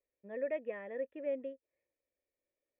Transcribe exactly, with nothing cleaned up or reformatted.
നിങ്ങളുടെ ഗ്യാലറിക്ക് വേണ്ടി